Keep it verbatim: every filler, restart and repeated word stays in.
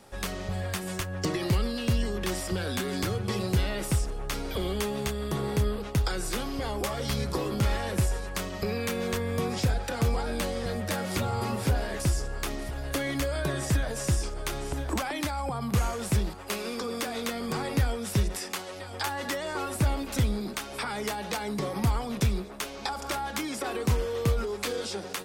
The money you the smell, you no be mess. Mm, Azuma, why you go mess? Mm, shut down one and the flam flex. We know the stress. Right now I'm browsing. Mm, go tell them announce it. I dare on something higher than your mountain. After this I go location.